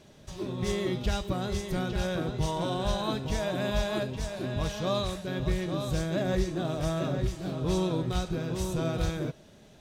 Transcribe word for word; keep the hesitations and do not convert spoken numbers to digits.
بی کف از تن پاکت پاشا ببین زینب اومده سر